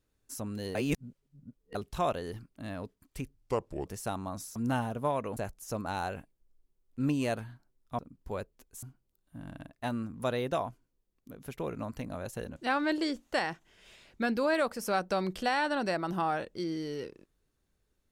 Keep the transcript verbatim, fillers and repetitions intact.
som ni deltar i och tittar på tillsammans som närvaro, sätt som är mer på ett eh, än vad det är idag. Förstår du någonting av vad jag säger nu? Ja, men lite. Men då är det också så att de kläderna och det man har i